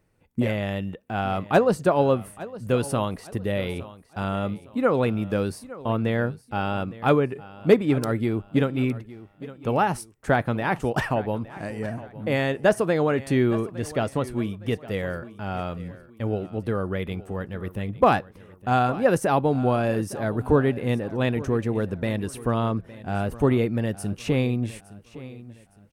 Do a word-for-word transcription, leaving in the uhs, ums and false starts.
Yeah. And um, I listened to all of those songs today. Um, you don't really need those on there. Um, I would maybe even argue you don't need the last track on the actual album. Uh, yeah. And that's something I wanted to discuss once we get there. Um, and we'll we'll do our rating for it and everything. But Um, yeah, this album was uh, recorded in Atlanta, Georgia, where the band is from. Uh, forty-eight minutes and change.